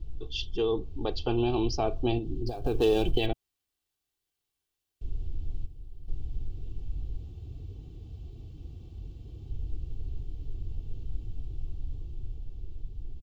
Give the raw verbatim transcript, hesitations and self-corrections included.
कुछ जो बचपन में हम साथ में जाते थे और क्या।